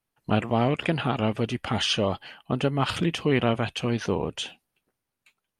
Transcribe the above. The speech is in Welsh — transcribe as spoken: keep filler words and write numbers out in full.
Mae'r fawr gynharaf wedi pasio, ond y machlud hwyraf eto i ddod.